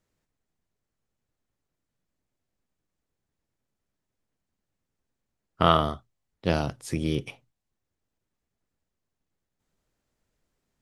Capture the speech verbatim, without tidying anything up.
ああ。じゃあ次。